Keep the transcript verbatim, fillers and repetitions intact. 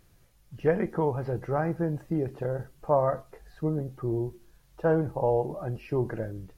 Jericho has a drive-in theatre, park, swimming pool, town hall and showground.